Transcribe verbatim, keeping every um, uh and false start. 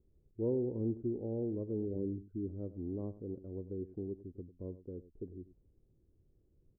Woe unto all loving ones who have not an elevation which is above their pity.